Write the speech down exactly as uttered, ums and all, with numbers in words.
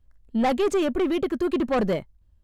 லக்கேஜை எப்படி வீட்டுக்கு தூக்கிட்டு போறது?